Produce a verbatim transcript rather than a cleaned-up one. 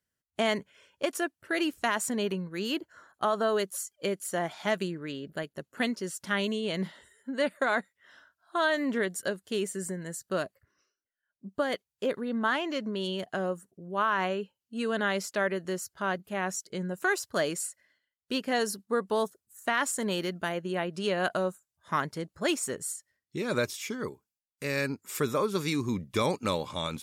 And it's a pretty fascinating read, although it's it's a heavy read. Like the print is tiny and there are hundreds of cases in this book. But it reminded me of why you and I started this podcast in the first place, because we're both fascinated by the idea of haunted places. Yeah, that's true. And for those of you who don't know Hans